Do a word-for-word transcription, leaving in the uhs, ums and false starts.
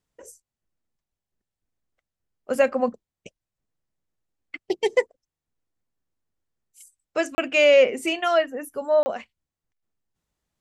O sea, como, pues porque sí, no, es, es como,